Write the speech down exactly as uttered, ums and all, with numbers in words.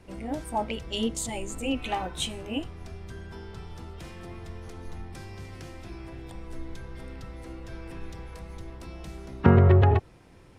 ఇక forty eight సైజ్ది ఇట్లా వచ్చింది.